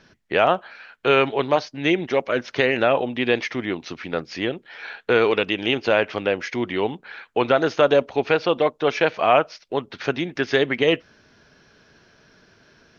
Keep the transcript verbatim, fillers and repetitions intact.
ja, ähm, und machst einen Nebenjob als Kellner, um dir dein Studium zu finanzieren, äh, oder den Lebenserhalt von deinem Studium. Und dann ist da der Professor, Doktor, Chefarzt und verdient dasselbe Geld